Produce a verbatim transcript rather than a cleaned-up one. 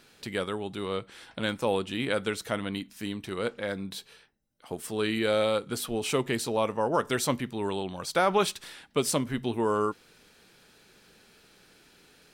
together. We'll do a an anthology. Uh, there's kind of a neat theme to it, and hopefully uh, this will showcase a lot of our work. There's some people who are a little more established, but some people who are